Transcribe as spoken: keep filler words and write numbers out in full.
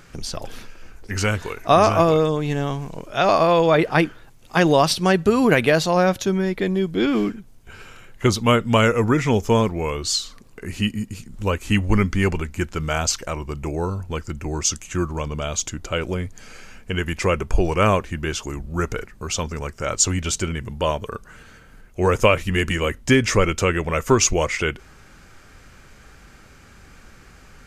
himself. Exactly. Uh-oh, exactly. you know, uh-oh, I, I, I lost my boot. I guess I'll have to make a new boot. Because my, my original thought was he, he like he wouldn't be able to get the mask out of the door, like the door secured around the mask too tightly. And if he tried to pull it out, he'd basically rip it or something like that. So he just didn't even bother. Or I thought he maybe like did try to tug it when I first watched it.